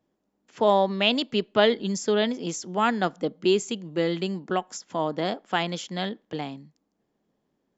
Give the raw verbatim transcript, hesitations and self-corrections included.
For many people, insurance is one of the basic building blocks for the financial plan.